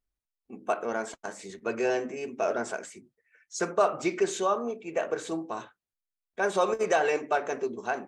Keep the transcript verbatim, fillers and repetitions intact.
Empat orang saksi. Sebagai ganti empat orang saksi. Sebab jika suami tidak bersumpah, kan suami dah lemparkan tuduhan.